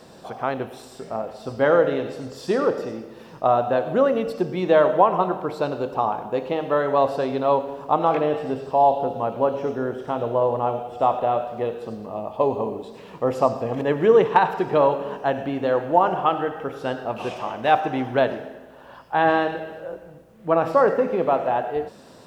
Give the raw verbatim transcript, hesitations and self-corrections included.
It's a kind of uh, severity and sincerity uh, that really needs to be there one hundred percent of the time. They can't very well say, you know, I'm not going to answer this call because my blood sugar is kind of low and I stopped out to get some uh, ho-hos or something. I mean, they really have to go and be there one hundred percent of the time. They have to be ready. And when I started thinking about that, it